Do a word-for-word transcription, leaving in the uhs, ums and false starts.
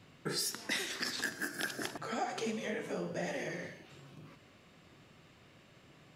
Girl, I came here to feel better.